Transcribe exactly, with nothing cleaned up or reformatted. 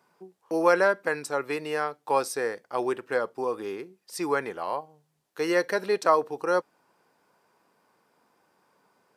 Owala Pennsylvania cause a with player puage, see when law. Kaya Catholic tau pukra